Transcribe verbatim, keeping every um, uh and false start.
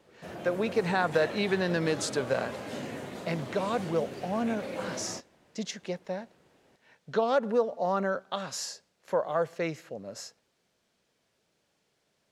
That we can have that even in the midst of that. And God will honor us. Did you get that? God will honor us for our faithfulness